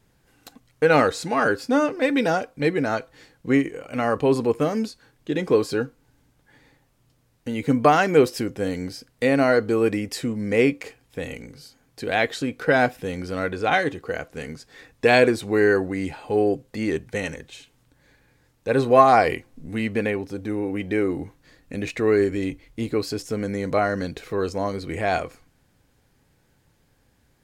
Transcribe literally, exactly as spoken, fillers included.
In our smarts, no, maybe not, maybe not. We, in our opposable thumbs, getting closer. And you combine those two things and our ability to make things, to actually craft things, and our desire to craft things, that is where we hold the advantage. That is why we've been able to do what we do and destroy the ecosystem and the environment for as long as we have.